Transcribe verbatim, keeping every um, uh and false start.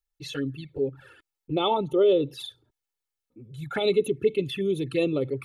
certain people. Now on Threads, you kind of get to pick and choose again, like, okay,